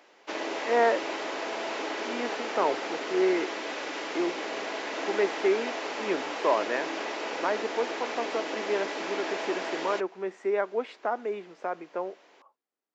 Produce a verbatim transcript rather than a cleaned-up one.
É, isso então, porque eu comecei indo só, né? Mas depois, quando passou a primeira, segunda, terceira semana, eu comecei a gostar mesmo, sabe? Então,